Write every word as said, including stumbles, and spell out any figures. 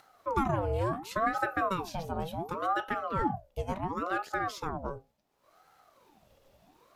La reunió són les dependències de l'Ajuntament de Premià i de Riudellots de la Selva.